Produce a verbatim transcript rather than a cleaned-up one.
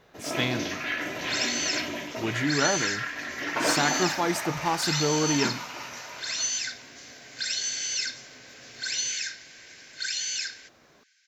Standing. Would you rather sacrifice the possibility of